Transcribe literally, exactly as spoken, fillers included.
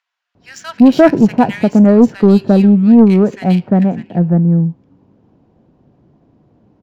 Yusof Ishak Secondary School, Selegie Road and Sennett Avenue.